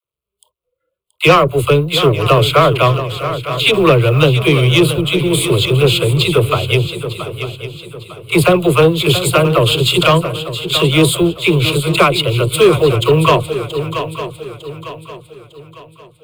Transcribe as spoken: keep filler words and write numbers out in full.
第二部分是五到十二章，记录了人们对于耶稣基督所行的神迹的反应。第三部分是十三到十七章，是耶稣钉十字架前的最后的忠告。